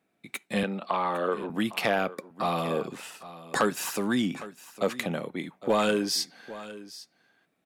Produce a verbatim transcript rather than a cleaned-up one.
in our recap of part three of Kenobi was